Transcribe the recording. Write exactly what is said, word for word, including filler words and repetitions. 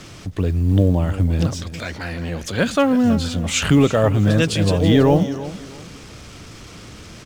Compleet non-argument. Nou, dat lijkt mij een heel terecht argument. Ja, dat is een afschuwelijk argument. En wel hierom.